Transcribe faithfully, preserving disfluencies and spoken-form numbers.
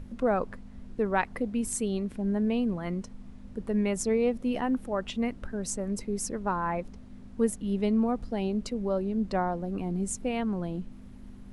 broke, the wreck could be seen from the mainland, but the misery of the unfortunate persons who survived was even more plain to William Darling and his family.